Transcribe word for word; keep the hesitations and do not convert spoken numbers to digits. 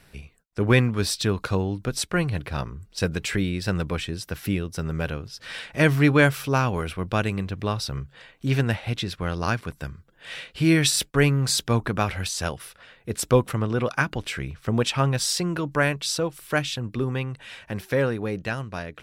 The wind was still cold, but spring had come, said the trees and the bushes, the fields and the meadows. Everywhere flowers were budding into blossom. Even the hedges were alive with them. Here spring spoke about herself. It spoke from a little apple tree, from which hung a single branch so fresh and blooming, and fairly weighed down by a